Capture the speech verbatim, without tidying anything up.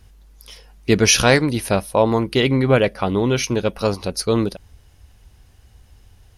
Wir beschreiben die Verformung gegenüber der kanonischen Repräsentation mit